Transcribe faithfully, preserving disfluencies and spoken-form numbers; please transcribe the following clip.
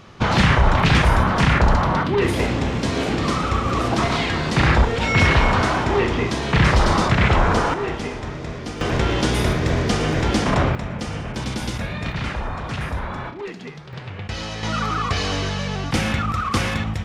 Wicked! Wicked! Wicked! Wicked!